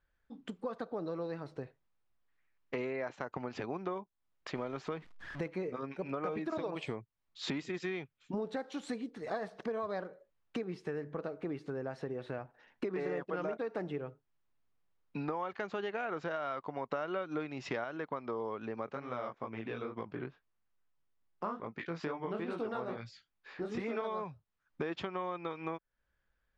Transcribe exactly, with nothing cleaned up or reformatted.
¿Tú cu- hasta cuándo lo dejaste? Eh, hasta como el segundo, si mal no estoy. ¿De qué? No, Cap- no lo he capítulo visto dos. mucho. Sí, sí, sí. Muchachos, seguí. Ah, es- pero a ver, ¿qué viste del prota- qué viste de la serie? O sea, ¿qué viste del Eh, pues la, entrenamiento de Tanjiro? no alcanzó a llegar, o sea, como tal, lo, lo inicial de cuando le matan la familia a los vampiros. Ah, ¿Vampiros? ¿Sí, son no has vampiros? visto nada. Demonios. No has Sí, visto nada. no. De hecho, no, no, no.